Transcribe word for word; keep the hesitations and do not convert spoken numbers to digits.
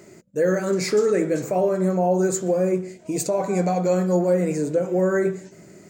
They're unsure. They've been following him all this way. He's talking about going away, and he says, don't worry.